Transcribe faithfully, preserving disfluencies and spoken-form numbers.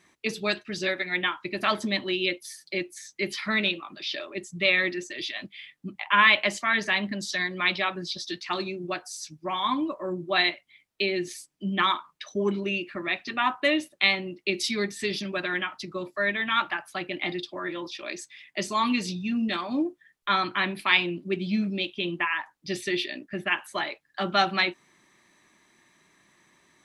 is worth preserving or not, because ultimately it's it's it's her name on the show. It's their decision. I, as far as I'm concerned, my job is just to tell you what's wrong or what is not totally correct about this, and it's your decision whether or not to go for it or not. That's like an editorial choice. As long as you know, um, I'm fine with you making that decision, because that's like above my